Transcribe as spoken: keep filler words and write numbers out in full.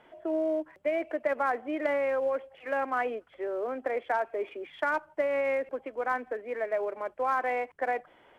De câteva zile oscilăm aici, între șase și șapte. Cu siguranță zilele următoare cred